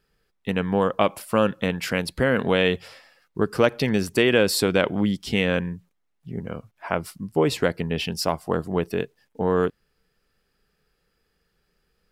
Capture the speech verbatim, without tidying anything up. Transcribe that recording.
in a more upfront and transparent way, we're collecting this data so that we can, you know, have voice recognition software with it, or